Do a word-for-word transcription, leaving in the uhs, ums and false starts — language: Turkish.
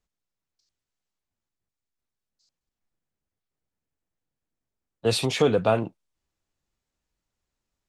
Ya şimdi şöyle ben